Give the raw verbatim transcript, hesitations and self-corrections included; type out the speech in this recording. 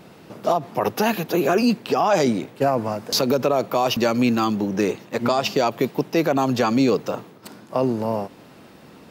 आप पढ़ता है कहता है यार ये क्या है, ये क्या बात है। सगतरा काश जामी नाम बूदे, काश के आपके कुत्ते का नाम जामी होता। अल्लाह